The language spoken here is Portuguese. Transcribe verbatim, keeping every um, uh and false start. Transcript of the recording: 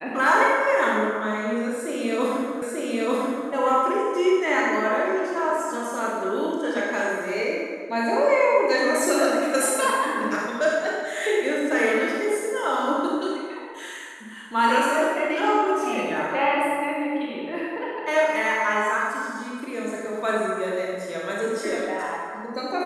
Claro entendo, mas assim, eu, eu aprendi, né? Agora eu já, já sou adulta, já casei, mas eu lembro da relacionamento que eu terminava. Isso aí eu não esqueci, não. Mas eu sempre fui bem Conte, bonitinha. desce, né, minha querida? É, é as artes de criança que eu fazia, né, tia? Mas eu tinha, eu tinha Verdade. tanta